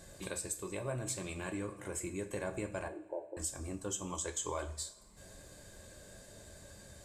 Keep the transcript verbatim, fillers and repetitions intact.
Mientras estudiaba en el seminario, recibió terapia para pensamientos homosexuales.